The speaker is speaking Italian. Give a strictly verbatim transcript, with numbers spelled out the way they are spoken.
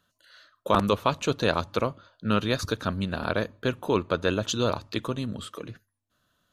Quando faccio teatro non riesco a camminare per colpa dell'acido lattico nei muscoli.